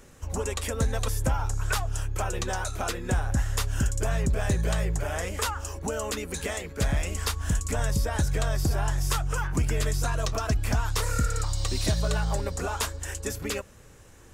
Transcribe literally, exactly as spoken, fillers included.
Will the killer never stop? Probably not, probably not. Bang, bang, bang, bang. We don't even gang bang. Gunshots, gunshots. We getting shot up by the cops. Be careful out on the block. Just be a